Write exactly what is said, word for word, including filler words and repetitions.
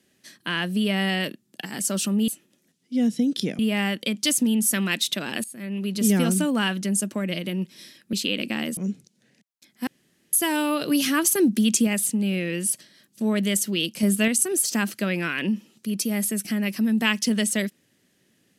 uh, via uh, social media. Yeah, thank you. Yeah, it just means so much to us, and we just yeah. feel so loved and supported, and appreciate it, guys. Uh, so we have some B T S news for this week, because there's some stuff going on. B T S is kind of coming back to the surface.